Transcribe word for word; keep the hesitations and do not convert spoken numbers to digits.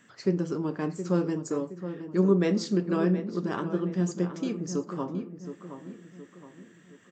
Ich finde das immer ganz toll, wenn so junge Menschen mit neuen oder anderen Perspektiven so kommen.